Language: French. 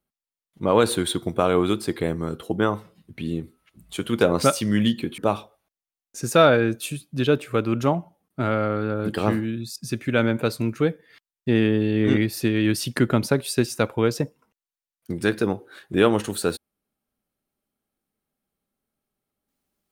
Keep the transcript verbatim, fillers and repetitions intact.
Bah, ouais, se se comparer aux autres, c'est quand même, heu, trop bien et puis, surtout, tu as un Bah stimuli que tu pars. C'est ça, heu, tu déjà, tu vois d'autres gens, heu, Grave. tu c c'est plus la même façon de jouer Mmh. et c'est aussi que comme ça que tu sais si tu as progressé. Exactement. D'ailleurs, moi, je trouve ça s